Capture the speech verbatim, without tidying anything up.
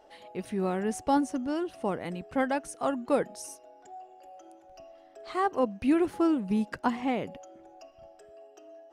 if you are responsible for any products or goods. Have a beautiful week ahead.